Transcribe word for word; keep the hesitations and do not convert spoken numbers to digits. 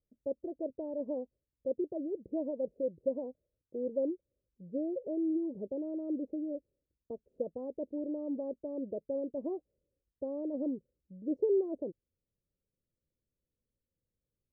पत्रकर्तारः कतिपयेभ्यः वर्षेभ्यः पूर्वं जे एन् यू घटनानां विषये पक्षपातपूर्णां वार्तां दत्तवन्तः, तान् अहं द्विषन्नासम्।